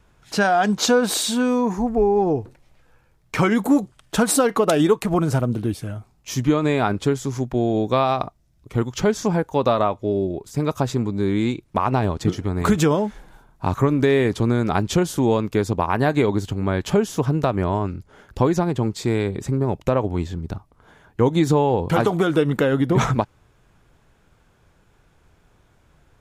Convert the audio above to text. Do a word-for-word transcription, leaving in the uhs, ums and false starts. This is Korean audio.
자, 안철수 후보 결국 철수할 거다 이렇게 보는 사람들도 있어요. 주변에 안철수 후보가 결국 철수할 거다라고 생각하시는 분들이 많아요. 제 주변에. 그죠? 아, 그런데 저는 안철수 의원께서 만약에 여기서 정말 철수한다면 더 이상의 정치에 생명 없다라고 보이십니다. 여기서 별똥별 됩니까 여기도?